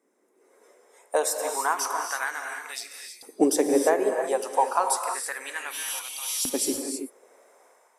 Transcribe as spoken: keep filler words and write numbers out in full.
Els tribunals comptaran amb un president, un secretari i els vocals que determinen la convocatòria específica.